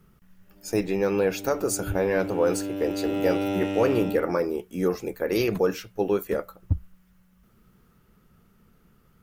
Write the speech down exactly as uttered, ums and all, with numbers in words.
Соединенные Штаты сохраняют воинский контингент в Японии, Германии и Южной Корее больше полувека.